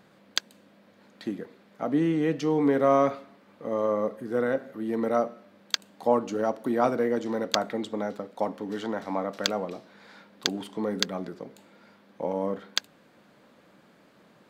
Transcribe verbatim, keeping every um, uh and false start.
ठीक है, अभी ये जो मेरा इधर है, ये मेरा कॉर्ड जो है, आपको याद रहेगा जो मैंने पैटर्न्स बनाया था, कॉर्ड प्रोग्रेशन है हमारा पहला वाला, तो उसको मैं इधर डाल देता हूँ और